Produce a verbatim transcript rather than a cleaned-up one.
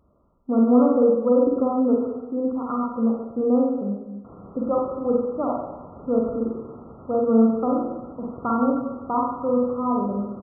When one of those woebegone looks seemed to ask an explanation, the doctor would stop to repeat, whether in French or Spanish, Basque or Italian,